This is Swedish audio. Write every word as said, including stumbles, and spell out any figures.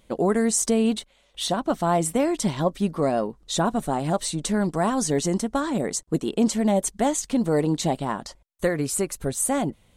orders stage, Shopify is there to help you grow. Shopify helps you turn browsers into buyers with the internet's best converting checkout. thirty-six percent